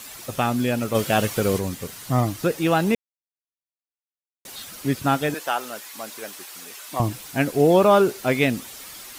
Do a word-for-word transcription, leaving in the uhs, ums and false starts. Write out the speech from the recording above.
Family అన్నట్టు ఒక character ఎవరు ఉంటారు. సో ఇవన్నీ విచ్ నాకైతే చాలా మంచిగా అనిపిస్తుంది. And overall again